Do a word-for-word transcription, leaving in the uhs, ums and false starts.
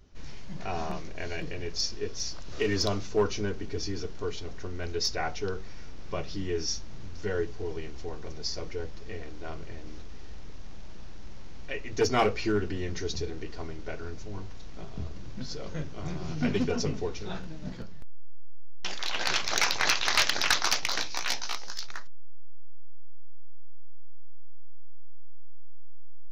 Um, and and it's it's it is unfortunate because he's a person of tremendous stature, but he is very poorly informed on this subject, and um, and it does not appear to be interested in becoming better informed. Um, so uh, I think that's unfortunate. Okay.